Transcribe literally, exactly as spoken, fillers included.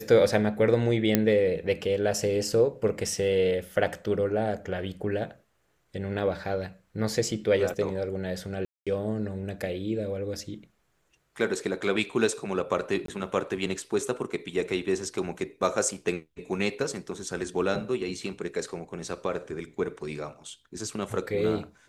Esto, o sea, me acuerdo muy bien de, de que él hace eso porque se fracturó la clavícula en una bajada. No sé si tú hayas tenido Claro. alguna vez una lesión o una caída o algo así. Claro, es que la clavícula es como la parte, es una parte bien expuesta porque pilla que hay veces como que bajas y te cunetas, entonces sales volando y ahí siempre caes como con esa parte del cuerpo, digamos. Esa es una, Ok, frac- una,